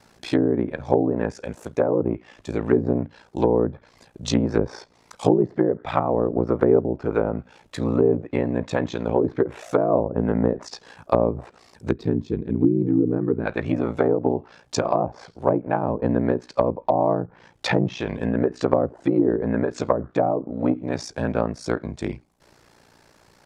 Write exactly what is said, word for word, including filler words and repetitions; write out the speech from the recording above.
purity and holiness and fidelity to the risen Lord Jesus. Holy Spirit power was available to them to live in the tension. The Holy Spirit fell in the midst of the tension. And we need to remember that, that he's available to us right now in the midst of our tension, in the midst of our fear, in the midst of our doubt, weakness, and uncertainty.